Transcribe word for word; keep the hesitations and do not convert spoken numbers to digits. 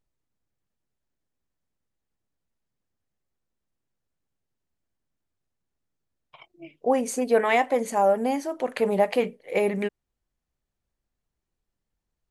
Uy, sí, yo no había pensado en eso porque mira que el